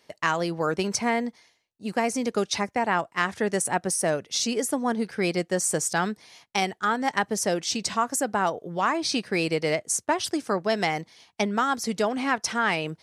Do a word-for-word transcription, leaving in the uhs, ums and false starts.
Allie Worthington. You guys need to go check that out after this episode. She is the one who created this system. And on the episode, she talks about why she created it, especially for women and moms who don't have time